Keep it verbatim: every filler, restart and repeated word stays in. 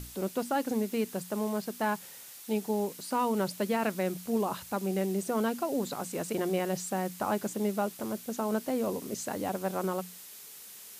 Tuossa aikaisemmin viittasi, että muun muassa tämä niin kuin saunasta järveen pulahtaminen, niin se on aika uusi asia siinä mielessä, että aikaisemmin välttämättä saunat ei ollut missään järven rannalla.